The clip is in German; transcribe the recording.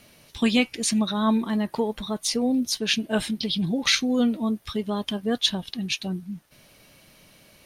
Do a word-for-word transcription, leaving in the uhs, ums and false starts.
Projekt ist im Rahmen einer Kooperation zwischen öffentlichen Hochschulen und privater Wirtschaft entstanden.